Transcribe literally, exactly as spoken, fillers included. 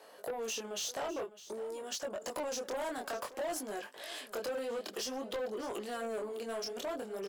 такого же масштаба, не масштаба, такого же плана, как Познер, которые вот живут долго, ну, Лена уже умерла давно,